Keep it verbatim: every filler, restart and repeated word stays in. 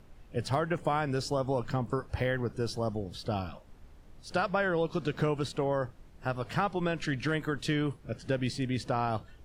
It's hard to find this level of comfort paired with this level of style. Stop by your local Tacova store, have a complimentary drink or two, that's W C B style,